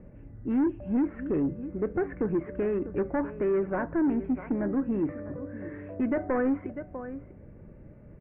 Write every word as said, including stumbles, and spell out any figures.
E risquei. Depois que eu risquei, eu cortei exatamente em cima do risco. E depois... E depois